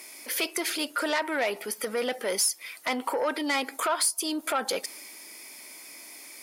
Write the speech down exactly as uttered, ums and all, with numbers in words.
effectively collaborate with developers and coordinate cross-team projects.